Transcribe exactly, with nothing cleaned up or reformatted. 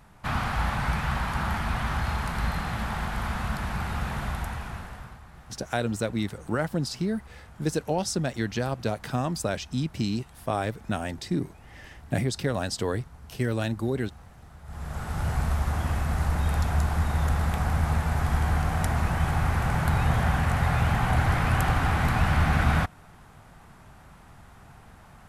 To items that we've referenced here, visit awesome at your job dot com slash E P five ninety-two. Now here's Caroline's story. Caroline Goiters.